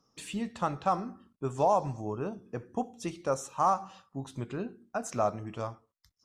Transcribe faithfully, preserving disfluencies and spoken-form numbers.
Mit viel Tamtam beworben wurde, entpuppt sich das Haarwuchsmittel als Ladenhüter.